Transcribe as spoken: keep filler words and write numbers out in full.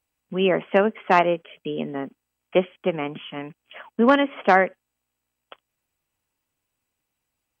We are so excited to be in the this dimension. We want to start